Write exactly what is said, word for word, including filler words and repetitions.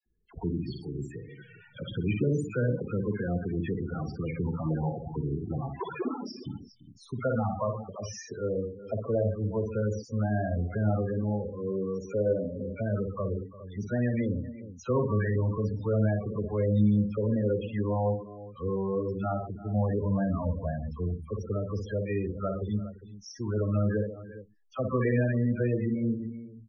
obchodní dispozici. Přemýšleli jste o této kreativitě i v rámci vašeho kamenného obchodu na super nápad, až e, takové hluboce jsme na rovinu e, se nedostali. Nicméně my celou prodejnou koncipujeme jako propojení toho nejlepšího nákupu mohli online a offline. To prostě jako si, aby zákazník si uvědomil, že ta prodejna není to jediný